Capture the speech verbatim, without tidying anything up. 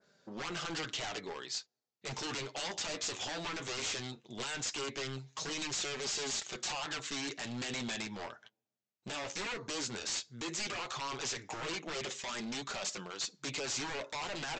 one hundred categories, including all types of home renovation, landscaping, cleaning services, photography, and many, many more. Now, if you're a business, Bidsy dot com is a great way to find new customers because you will automatically